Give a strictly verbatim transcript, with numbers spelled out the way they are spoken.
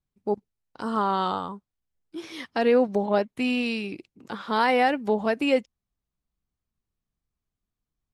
वो, हाँ। अरे वो बहुत ही, हाँ यार बहुत ही